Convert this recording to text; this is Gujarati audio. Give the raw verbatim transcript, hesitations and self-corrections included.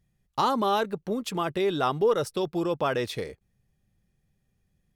આ માર્ગ પૂંચ માટે લાંબો રસ્તો પૂરો પાડે છે.